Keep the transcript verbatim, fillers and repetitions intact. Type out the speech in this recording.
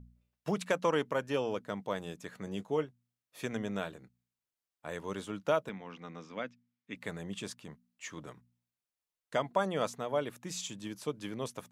Путь, который проделала компания Технониколь, феноменален, а его результаты можно назвать экономическим чудом. Компанию основали в тысяча девятьсот девяносто